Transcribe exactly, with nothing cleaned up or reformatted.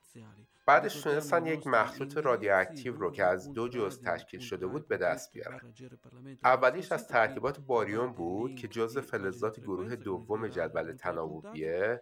بعدش تونستن یک مخلوط رادیواکتیو رو که از دو جزء تشکیل شده بود به دست بیارن. اولیش از ترکیبات باریوم بود که جزء فلزات گروه دوم جدول تناوبیه